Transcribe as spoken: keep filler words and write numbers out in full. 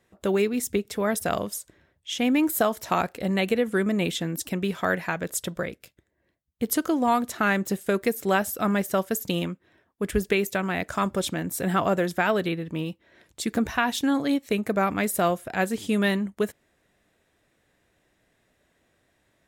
the way we speak to ourselves, shaming self-talk and negative ruminations can be hard habits to break. It took a long time to focus less on my self-esteem, which was based on my accomplishments and how others validated me, to compassionately think about myself as a human with